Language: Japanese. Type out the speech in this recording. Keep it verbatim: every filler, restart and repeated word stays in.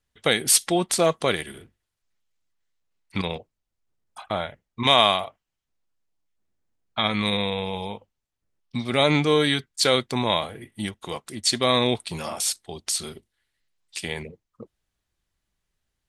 やっぱりスポーツアパレルの、はい。まあ、あのーブランドを言っちゃうと、まあ、よくわか、一番大きなスポーツ系の。